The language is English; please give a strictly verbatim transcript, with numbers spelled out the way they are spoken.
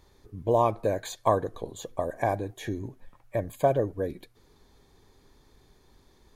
BlogDex articles are added to Amphetarate.